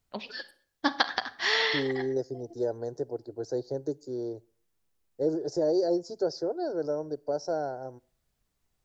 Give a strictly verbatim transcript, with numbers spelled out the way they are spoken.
Sí, definitivamente, porque pues hay gente que, eh, o sea, hay, hay situaciones, ¿verdad? Donde pasa